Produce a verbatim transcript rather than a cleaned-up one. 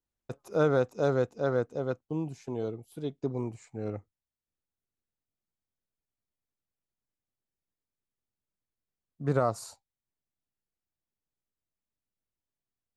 evet, evet, evet, evet. Bunu düşünüyorum. Sürekli bunu düşünüyorum. Biraz.